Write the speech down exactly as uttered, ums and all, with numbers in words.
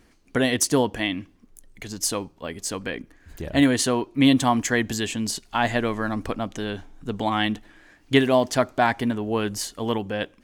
but it's still a pain because it's so like it's so big. Yeah. Anyway, so me and Tom trade positions. I head over and I'm putting up the, the blind, get it all tucked back into the woods a little bit.